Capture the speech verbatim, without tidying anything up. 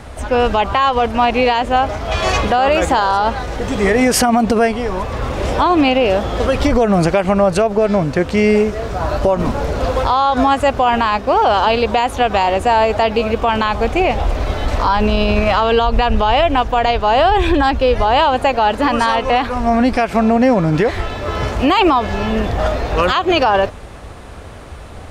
यसको भट्टाभट मरिरहेछ डरै छ त्यति धेरै यो सामान तपाईँकै हो अँ मेरै हो तपाईँ के गर्नुहुन्छ काठमाडौँमा जब गर्नुहुन्थ्यो कि पढ्नु अँ म चाहिँ पढ्न आएको अहिले ब्याचलर भएर चाहिँ यता डिग्री पढ्न आएको थिएँ अनि अब लकडाउन भयो न पढाइ भयो न केही भयो अब चाहिँ घर जान आँट्यो पनि काठमाडौँ नै हुनुहुन्थ्यो नै म आफ्नै घर